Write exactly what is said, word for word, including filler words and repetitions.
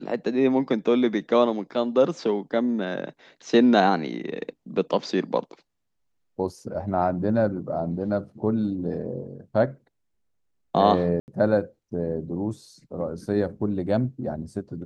الحتة دي ممكن تقول لي بيتكونوا من كام ضرس وكم آه، سنة يعني، بالتفصيل برضه. بص، احنا عندنا بيبقى عندنا في كل آه، فك اه. ثلاث دروس رئيسية في كل جنب، يعني ست